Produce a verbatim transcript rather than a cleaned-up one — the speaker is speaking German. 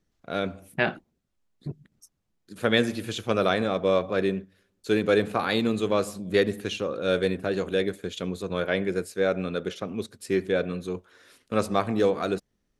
Ähm, Ja. Vermehren sich die Fische von alleine, aber bei den, zu den, bei den Vereinen und sowas werden die Fische, äh, werden die Teiche auch leer gefischt. Da muss auch neu reingesetzt werden und der Bestand muss gezählt werden und so. Und das machen die auch alles.